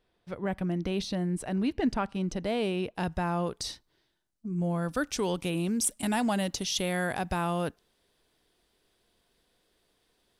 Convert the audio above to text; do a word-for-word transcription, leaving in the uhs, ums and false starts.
recommendations. And we've been talking today about more virtual games, and I wanted to share about